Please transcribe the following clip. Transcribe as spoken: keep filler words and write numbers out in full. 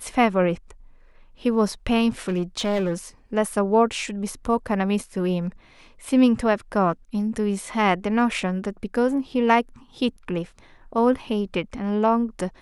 favorite. He was painfully jealous lest a word should be spoken amiss to him, seeming to have got into his head the notion that because he liked Heathcliff, all hated and longed